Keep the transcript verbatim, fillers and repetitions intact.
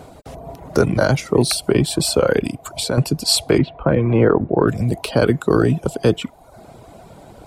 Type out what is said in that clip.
The Nashville Space Society presented the Space Pioneer Award in the category of Edu.